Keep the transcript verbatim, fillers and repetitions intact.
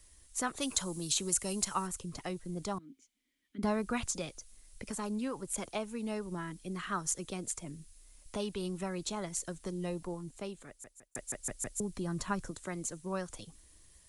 Something told me she was going to ask him to open the dance, and I regretted it, because I knew it would set every nobleman in the house against him, they being very jealous of the low-born favourites, called the untitled friends of royalty.